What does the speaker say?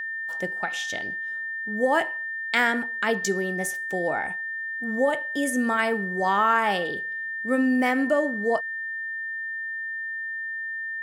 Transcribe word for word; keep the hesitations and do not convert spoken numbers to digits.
the question, what am I doing this for? What is my why? Remember what